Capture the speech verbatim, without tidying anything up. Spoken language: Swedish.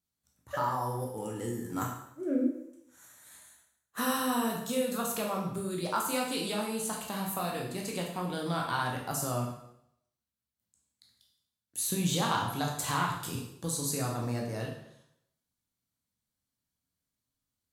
Pau och Lina. Mm. Ah, gud, vad ska man börja? Alltså jag, jag har ju sagt det här förut. Jag tycker att Paulina är alltså så jävla tacky på sociala medier.